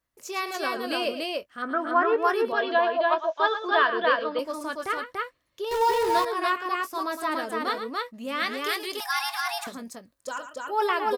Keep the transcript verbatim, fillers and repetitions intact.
च्यानलहरूले हाम्रो वरिपरि भइरहेको असल कुराहरू देखाउनुको सट्टा केवल नकारात्मक समाचारहरूमा ध्यान केन्द्रित गरिरहन्छन्। जल्को लाग्दो